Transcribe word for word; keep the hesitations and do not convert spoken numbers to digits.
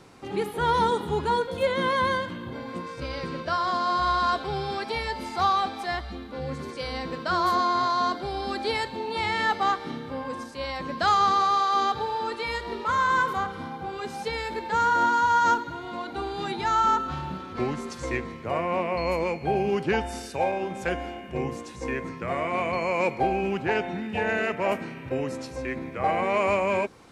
Писал в уголке. Всегда будет солнце, пусть всегда будет небо, пусть всегда будет мама, пусть всегда буду я. Пусть всегда будет солнце, пусть всегда будет небо, пусть всегда